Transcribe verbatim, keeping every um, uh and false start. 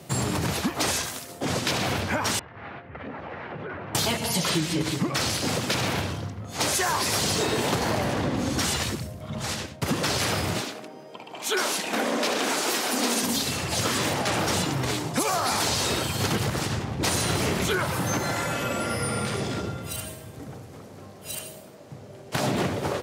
Executed.